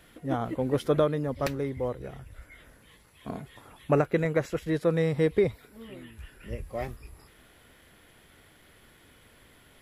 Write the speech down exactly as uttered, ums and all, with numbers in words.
Yan, kung gusto daw ninyo pang labor, yan. Oh. Malaki na yung gastos dito ni Happy. Hmm.